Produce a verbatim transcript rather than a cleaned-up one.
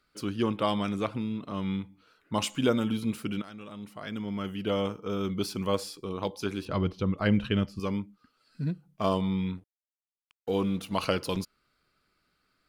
so hier und da meine Sachen, ähm, mache Spielanalysen für den einen oder anderen Verein immer mal wieder, äh, ein bisschen was. Äh, hauptsächlich arbeite ich da mit einem Trainer zusammen. Mhm. Ähm, und mache halt sonst